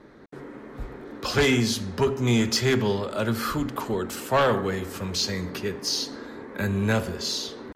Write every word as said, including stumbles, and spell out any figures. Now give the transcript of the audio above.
Please book me a table at a food court far away from Saint Kitts and Nevis.